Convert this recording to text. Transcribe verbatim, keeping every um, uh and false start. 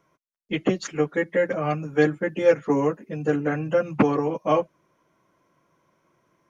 It is located on Belvedere Road in the London Borough of